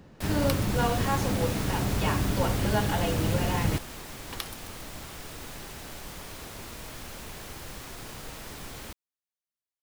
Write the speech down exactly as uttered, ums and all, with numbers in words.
คือเราถ้าสมมติแบบอยากตรวจเลือดอะไรนี้ด้วยได้ไหม